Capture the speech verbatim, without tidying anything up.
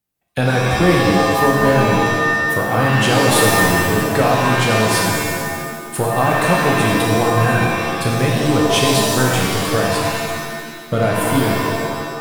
And I pray you forbear me, for I am jealous over you with godly jealousy. For I coupled you to one man, to make you a chaste virgin to Christ. But I fear,